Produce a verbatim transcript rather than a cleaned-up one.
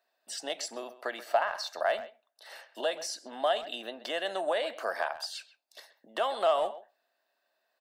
Snakes move pretty fast, right? Legs might even get in the way, perhaps. Don't know.